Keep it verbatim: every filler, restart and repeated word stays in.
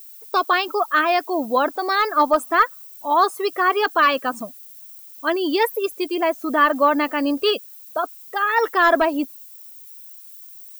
तपाईँको आयको वर्तमान अवस्था अस्वीकार्य पाएका छौँ अनि यस स्थितिलाई सुधार गर्नका निम्ति तत्काल कारबाही